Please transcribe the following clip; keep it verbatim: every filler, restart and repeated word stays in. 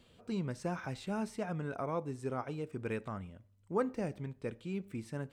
تغطي مساحة شاسعة من الأراضي الزراعية في بريطانيا، وانتهت من التركيب في سنة